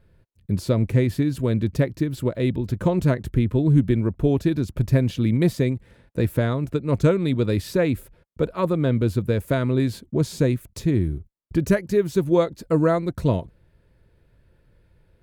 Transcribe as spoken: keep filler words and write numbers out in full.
In some cases, when detectives were able to contact people who'd been reported as potentially missing, they found that not only were they safe, but other members of their families were safe too. Detectives have worked around the clock